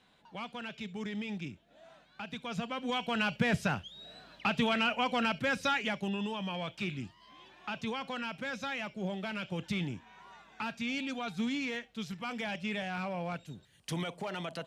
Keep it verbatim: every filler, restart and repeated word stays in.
wako na kiburi mingi, ati kwa sababu wako na pesa, ati wana, wako na pesa ya kununua mawakili, ati wako na pesa ya kuhongana kotini, ati ili wazuie tusipange ajira ya hawa watu. Tumekuwa na matatizo.